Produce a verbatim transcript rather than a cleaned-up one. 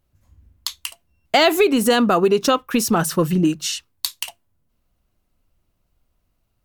Every December we dey chop Christmas for village.